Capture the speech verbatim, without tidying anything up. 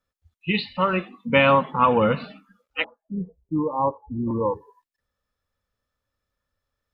Historic bell towers exist throughout Europe.